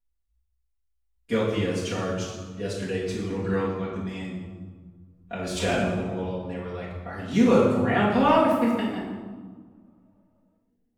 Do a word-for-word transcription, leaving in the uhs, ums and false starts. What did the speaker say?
Guilty as charged. Yesterday, two little girls looked at me and I was chatting with them a little, and they were like, "Are you a grandpa?"